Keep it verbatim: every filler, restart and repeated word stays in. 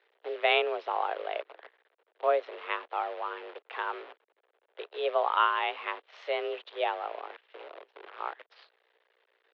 and vain was all our labor. Poison hath our wine become, the evil eye hath singed yellow our fields and hearts.